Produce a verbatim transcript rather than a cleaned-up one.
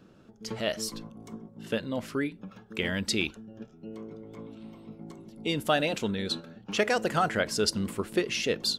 Test. Fentanyl-free guarantee. In financial news, check out the contract system for Fit Ships,